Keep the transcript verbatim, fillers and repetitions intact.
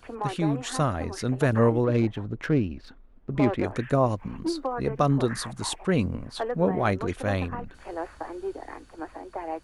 the huge size and venerable age of the trees, the beauty of the gardens, the abundance of the springs were widely famed.